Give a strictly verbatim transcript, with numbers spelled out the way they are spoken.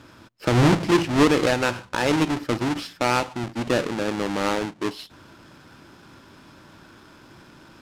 Vermutlich wurde er nach einigen Versuchsfahrten wieder in einen normalen Bus